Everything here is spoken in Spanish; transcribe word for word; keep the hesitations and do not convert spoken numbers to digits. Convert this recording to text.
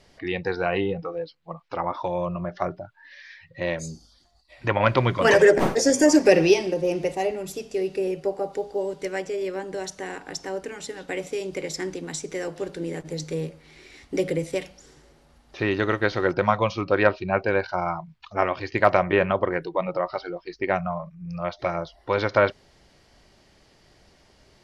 clientes de ahí, entonces, bueno, trabajo no me falta. Eh, de momento muy contento. Bueno, pero eso está súper bien, lo de empezar en un sitio y que poco a poco te vaya llevando hasta, hasta otro, no sé, me parece interesante y más si te da oportunidades de, de crecer. Sí, yo creo que eso, que el tema consultoría al final te deja la logística también, ¿no? Porque tú cuando trabajas en logística no, no estás, puedes estar